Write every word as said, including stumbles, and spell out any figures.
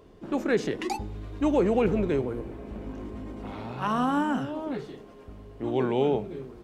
또 후레쉬. 요거 요걸 흔든 거 요거 요거. 아. 후레쉬. 요걸로.